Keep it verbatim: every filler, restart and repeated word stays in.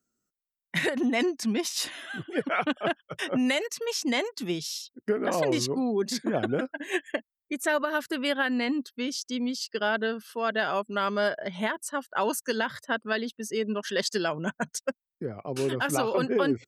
Nennt mich. Ja. Nennt mich Nentwich. Genau. Das finde ich so gut. Ja, ne? Die zauberhafte Vera Nentwich, die mich gerade vor der Aufnahme herzhaft ausgelacht hat, weil ich bis eben noch schlechte Laune hatte. Ja, aber das Ach so, Lachen und, hilft.